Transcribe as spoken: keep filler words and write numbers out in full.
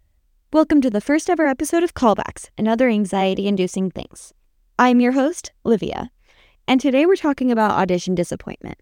Welcome to the first ever episode of Callbacks and Other Anxiety-Inducing Things. I'm your host, Livia, and today we're talking about audition disappointment.